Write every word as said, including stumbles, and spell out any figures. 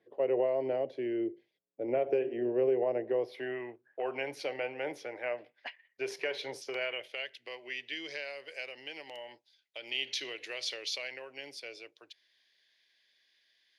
quite a while now to, and not that you really want to go through ordinance amendments and have discussions to that effect, but we do have at a minimum a need to address our sign ordinance as it pertains